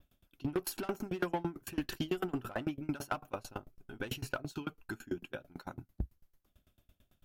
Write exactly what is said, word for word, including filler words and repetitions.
Die Nutzpflanzen wiederum filtrieren und reinigen das Abwasser, welches dann zurückgeführt werden kann.